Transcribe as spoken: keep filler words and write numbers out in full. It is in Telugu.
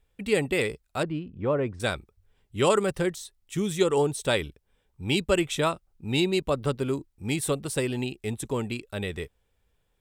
క్వాలిటీ అంటే అది your exam, your methods, choose your own style, మీ పరీక్ష, మీ మీ పద్ధతులు, మీ సొంత శైలిని ఎంచుకోండి అనేదే.